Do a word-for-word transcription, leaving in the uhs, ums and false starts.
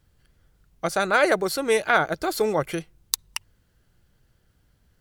Ɔsannaa yɛ bosome a ɛtɔ so nwɔtwe.